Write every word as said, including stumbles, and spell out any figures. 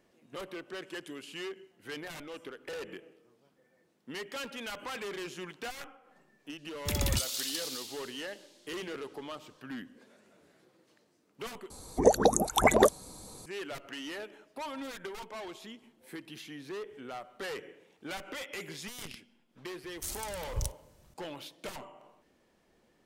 Notre Père qui est aux cieux, venez à notre aide. Mais quand il n'a pas de résultat, il dit, oh, la prière ne vaut rien, et il ne recommence plus. Donc, la prière, comme nous ne devons pas aussi fétichiser la paix. La paix exige des efforts constants.